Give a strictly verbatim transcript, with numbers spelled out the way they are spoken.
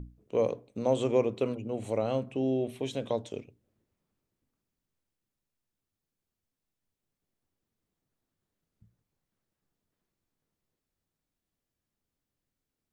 Pá, nós agora estamos no verão, tu foste naquela altura.